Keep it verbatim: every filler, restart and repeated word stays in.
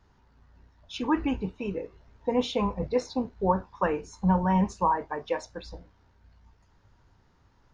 She would be defeated, finishing a distant fourth place in a landslide by Jespersen.